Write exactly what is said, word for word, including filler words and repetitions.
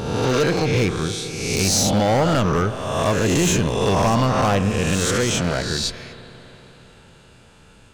political papers a small number of additional Obama-Biden administration records